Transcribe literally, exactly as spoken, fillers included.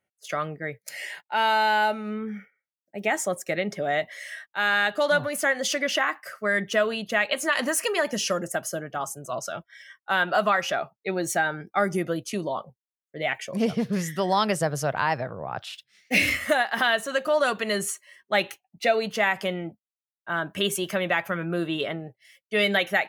Strong agree. Um, I guess let's get into it. Uh, cold open, we start in the Sugar Shack where Joey, Jack, it's not, this is going to be like the shortest episode of Dawson's also, um, of our show. It was um, arguably too long for the actual show. It was the longest episode I've ever watched. uh, so the cold open is like Joey, Jack, and um, Pacey coming back from a movie and doing like that